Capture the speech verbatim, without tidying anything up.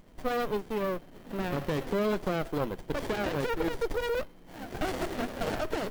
Toilet is your max. Okay, toilet's off limits. But showers is... Okay,